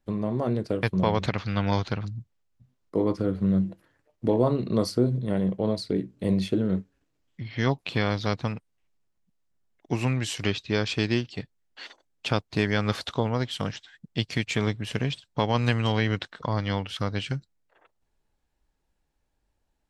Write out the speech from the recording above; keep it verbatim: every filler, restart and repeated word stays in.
Bundan mı anne Evet, tarafından baba mı? tarafından, baba tarafından. Baba tarafından. Baban nasıl? Yani o nasıl? Endişeli mi? Yok ya, zaten uzun bir süreçti ya, şey değil ki. Çat diye bir anda fıtık olmadı ki sonuçta. iki üç yıllık bir süreç. Babaannemin olayı bir tık ani oldu sadece.